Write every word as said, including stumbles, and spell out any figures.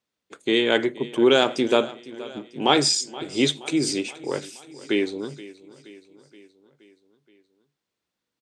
Porque a agricultura é a atividade mais risco que existe, pô, é peso, né?